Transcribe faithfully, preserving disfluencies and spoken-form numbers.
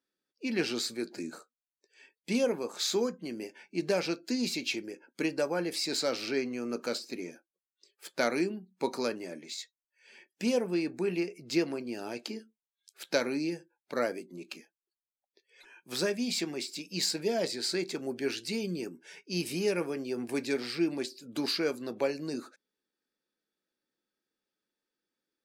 или же святых. Первых сотнями и даже тысячами предавали всесожжению на костре. Вторым поклонялись. Первые были демониаки, вторые – праведники. В зависимости и связи с этим убеждением и верованием в одержимость душевно больных